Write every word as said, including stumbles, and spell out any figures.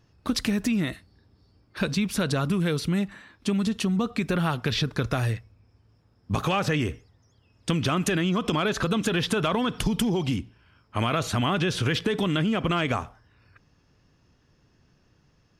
कुछ कहती हैं। अजीब सा जादू है उसमें जो मुझे चुंबक की तरह आकर्षित करता है। बकवास है ये। तुम जानते नहीं हो तुम्हारे इस कदम से रिश्तेदारों में थू थू होगी। हमारा समाज इस रिश्ते को नहीं अपनाएगा।